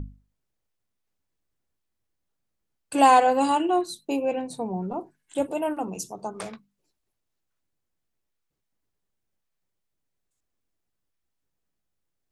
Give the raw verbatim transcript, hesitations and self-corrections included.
Claro, dejarlos vivir en su mundo. Yo opino lo mismo también.